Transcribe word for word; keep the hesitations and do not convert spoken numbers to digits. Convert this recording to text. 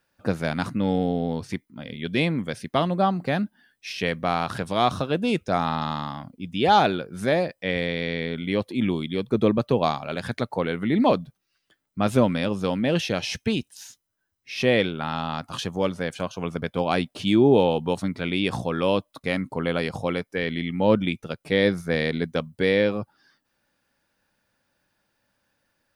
כזה, אנחנו יודעים וסיפרנו גם, כן, שבחברה החרדית האידיאל זה אה, להיות עילוי, להיות גדול בתורה, ללכת לכולל וללמוד. מה זה אומר? זה אומר שהשפיץ של, תחשבו על זה, אפשר לחשוב על זה בתור איי קיו, או באופן כללי יכולות, כן, כולל היכולת אה, ללמוד, להתרכז, אה, לדבר,